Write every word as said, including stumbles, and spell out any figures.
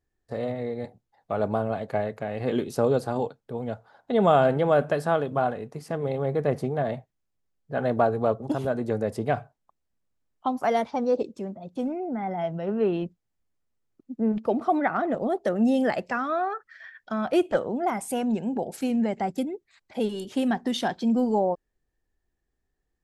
sẽ gọi là mang lại cái cái hệ lụy xấu cho xã hội đúng không nhỉ? Thế nhưng mà nhưng mà tại sao lại bà lại thích xem mấy mấy cái tài chính này? Dạo này bà thì bà cũng tham gia thị trường tài chính à? Không phải là tham gia thị trường tài chính mà là bởi vì ừ, cũng không rõ nữa, tự nhiên lại có ờ, ý tưởng là xem những bộ phim về tài chính. Thì khi mà tôi search trên Google